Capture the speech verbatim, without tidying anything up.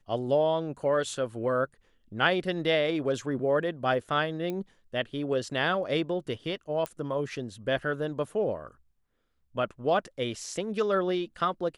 A long course of work, night and day, was rewarded by finding that he was now able to hit off the motions better than before. But what a singularly complicated